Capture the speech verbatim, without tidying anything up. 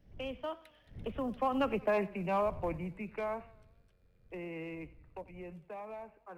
Eso es un fondo que está destinado a políticas eh, orientadas a